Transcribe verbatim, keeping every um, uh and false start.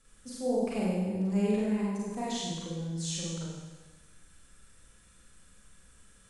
The fall came and laid her hand affectionately on his shoulder.